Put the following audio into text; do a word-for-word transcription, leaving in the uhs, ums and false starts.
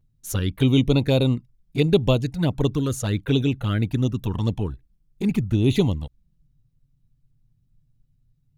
Cycle വിൽപ്പനക്കാരൻ എന്റെ ബജറ്റിനപ്പുറത്തുള്ള സൈക്കിളുകൾ കാണിക്കുന്നത് തുടർന്നപ്പോൾ എനിക്ക് ദേഷ്യം വന്നു.